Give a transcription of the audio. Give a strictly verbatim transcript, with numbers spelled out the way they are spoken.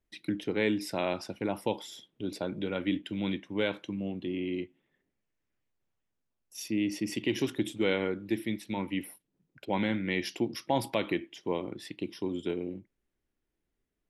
Culturel, ça, ça fait la force de, sa- de la ville. Tout le monde est ouvert, tout le monde est... C'est, c'est, c'est quelque chose que tu dois définitivement vivre toi-même, mais je trouve, je pense pas que tu vois, c'est quelque chose de...